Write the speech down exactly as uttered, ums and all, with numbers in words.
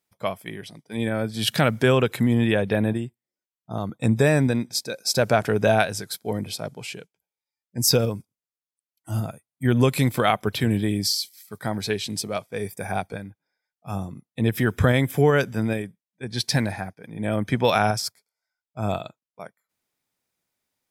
coffee or something, you know, just kind of build a community identity. Um, and then the st- step after that is exploring discipleship. And so uh, you're looking for opportunities for conversations about faith to happen. Um, and if you're praying for it, then they, they just tend to happen, you know, and people ask, uh, like,